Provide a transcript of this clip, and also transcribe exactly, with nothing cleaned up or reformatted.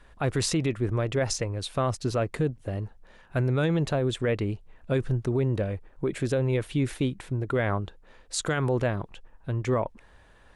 I proceeded with my dressing as fast as I could then, and the moment I was ready, opened the window, which was only a few feet from the ground, scrambled out, and dropped.